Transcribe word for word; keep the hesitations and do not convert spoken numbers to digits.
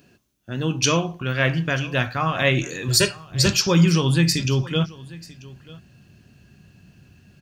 Un autre joke, le rallye Paris-Dakar. Hey, vous êtes, vous êtes choyés aujourd'hui avec ces jokes-là.